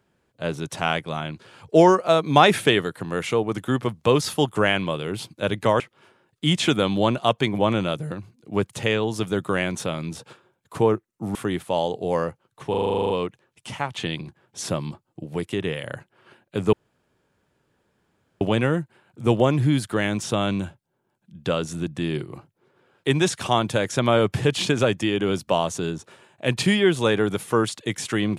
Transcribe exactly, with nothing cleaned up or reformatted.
as a tagline. Or uh, my favorite commercial with a group of boastful grandmothers at a garden, each of them one-upping one another with tales of their grandsons, quote, free fall, or, quote, catching some wicked air. The winner, the one whose grandson does the do. In this context, M I O pitched his idea to his bosses, and two years later, the first Extreme